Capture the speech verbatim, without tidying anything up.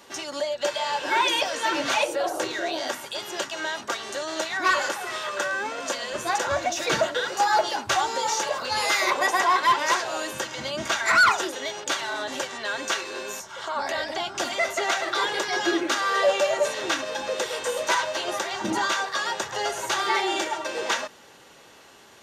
To live it up. I'm so serious. It's making my brain delirious. I'm just talking truth. I'm telling you all this shit we do. We're stopping shows, sleeping in cars, chasing it down, hitting on dudes. Hard. Got that glitter under my eyes. Stockings ripped all up the side.